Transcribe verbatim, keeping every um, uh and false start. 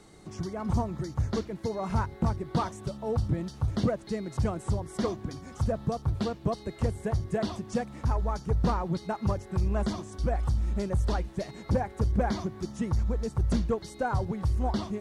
I'm hungry, looking for a hot pocket box to open. Breath damage done, so I'm scoping. Step up and flip up the cassette deck to check how I get by with not much than less respect. And it's like that, back to back with the G. Witness the two dope style we flaunt here.